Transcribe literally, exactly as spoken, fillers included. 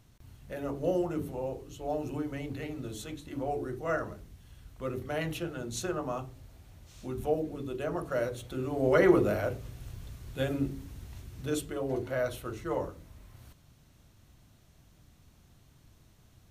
And it won't if we'll, as long as we maintain the sixty vote requirement. But if Manchin and Sinema would vote with the Democrats to do away with that, then this bill would pass for sure.